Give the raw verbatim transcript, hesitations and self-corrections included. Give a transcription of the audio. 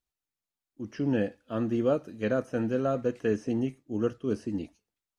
Hutsune handi bat geratzen dela bete ezinik, ulertu ezinik.